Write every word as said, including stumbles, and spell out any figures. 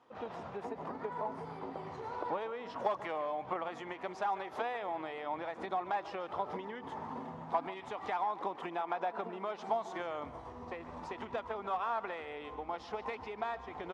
De, de cette Coupe de France. Oui, oui, je crois qu'on peut le résumer comme ça. En effet, on est, on est resté dans le match trente minutes, trente minutes sur quarante contre une Armada comme Limoges. Je pense que c'est tout à fait honorable et bon, moi je souhaitais qu'il y ait match et que